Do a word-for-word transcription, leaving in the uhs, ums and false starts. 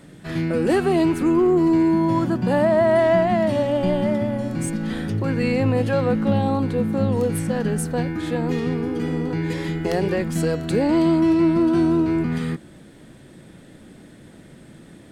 Living through the past with the image of a clown to fill with satisfaction and accepting